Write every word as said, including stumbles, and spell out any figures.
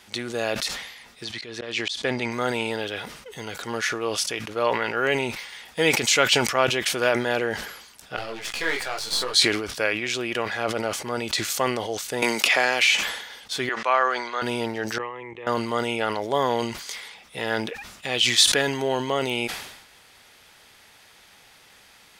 do that is because as you're spending money in a in a commercial real estate development or any any construction project for that matter, uh, there's carry costs associated with that. Usually you don't have enough money to fund the whole thing cash, so you're borrowing money and you're drawing down money on a loan, and as you spend more money,